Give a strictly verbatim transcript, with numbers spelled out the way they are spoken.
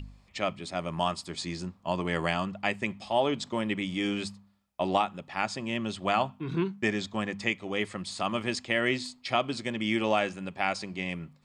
Chubb just have a monster season all the way around. I think Pollard's going to be used a lot in the passing game as well. Mm-hmm. That is going to take away from some of his carries. Chubb is going to be utilized in the passing game